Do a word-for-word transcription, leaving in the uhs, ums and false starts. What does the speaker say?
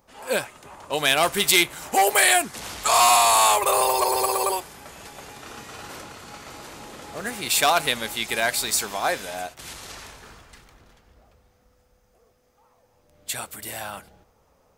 Uh, oh man, R P G. Oh man! Oh! I wonder if you shot him if you could actually survive that. Chopper down.